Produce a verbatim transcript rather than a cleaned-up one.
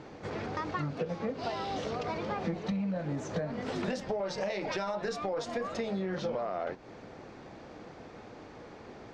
fifteen and he's ten. This boy's, hey, John, this boy's fifteen years old. Bye.